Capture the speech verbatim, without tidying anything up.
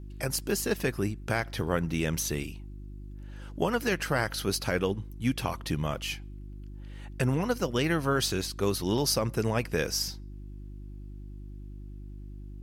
and specifically back to Run D M C. One of their tracks was titled You Talk Too Much, and one of the later verses goes a little something like this.